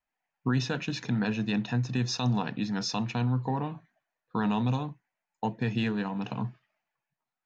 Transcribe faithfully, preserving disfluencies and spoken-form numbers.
Researchers can measure the intensity of sunlight using a sunshine recorder, pyranometer, or pyrheliometer.